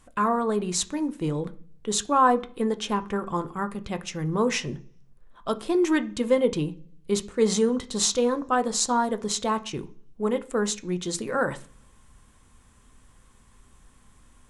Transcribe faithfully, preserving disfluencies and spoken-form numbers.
Our Lady Springfield, described in the chapter on Architecture in Motion, a kindred divinity is presumed to stand by the side of the statue when it first reaches the earth.